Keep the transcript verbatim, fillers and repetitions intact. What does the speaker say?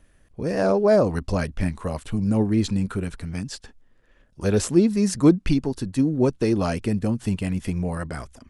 "Well, well," replied Pencroft, whom no reasoning could have convinced, "let us leave these good people to do what they like, and don't think anything more about them.